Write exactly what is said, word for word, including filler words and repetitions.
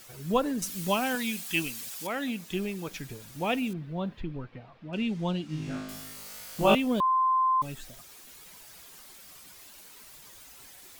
What is? Why are you doing it? Why are you doing what you're doing? Why do you want to work out? Why do you want to eat out? Why do you want a lifestyle?